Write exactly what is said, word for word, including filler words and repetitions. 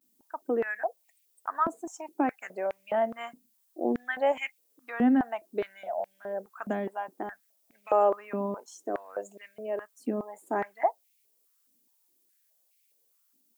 kapılıyorum. Ama aslında şey fark ediyorum. Yani onları hep görememek beni onlara bu kadar zaten bağlıyor. İşte o özlemi yaratıyor vesaire.